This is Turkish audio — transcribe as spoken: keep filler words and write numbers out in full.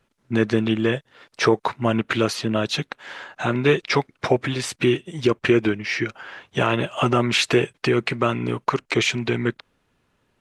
nedeniyle çok manipülasyona açık, hem de çok popülist bir yapıya dönüşüyor. Yani adam işte diyor ki ben diyor kırk yaşındayım,